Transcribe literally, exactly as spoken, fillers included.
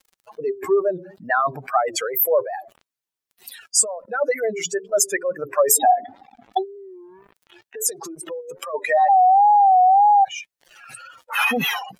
with a proven non-proprietary format. So now that you're interested, let's take a look at the price tag. This includes both the ProCat.